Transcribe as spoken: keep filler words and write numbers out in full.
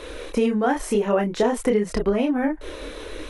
So you must see how unjust it is to blame her.